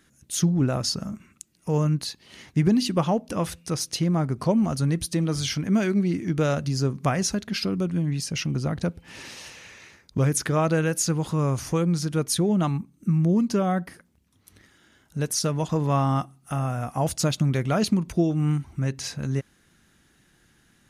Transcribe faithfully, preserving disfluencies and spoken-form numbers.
zulasse. Und wie bin ich überhaupt auf das Thema gekommen? Also nebst dem, dass ich schon immer irgendwie über diese Weisheit gestolpert bin, wie ich es ja schon gesagt habe, war jetzt gerade letzte Woche folgende Situation. Am Montag letzter Woche war äh, Aufzeichnung der Gleichmutproben mit Le-